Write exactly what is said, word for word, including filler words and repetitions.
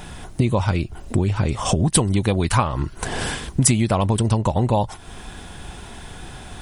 呢個係會係好重要嘅會談。至於特朗普總統講過